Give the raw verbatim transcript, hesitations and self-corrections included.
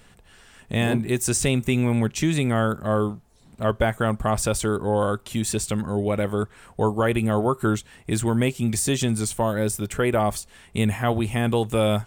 And mm-hmm. it's the same thing when we're choosing our, our our background processor or our queue system or whatever, or writing our workers, is we're making decisions as far as the trade-offs in how we handle the